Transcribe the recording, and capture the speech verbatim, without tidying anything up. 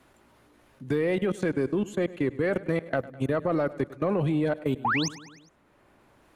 De ello se deduce que Verne admiraba la tecnología e industria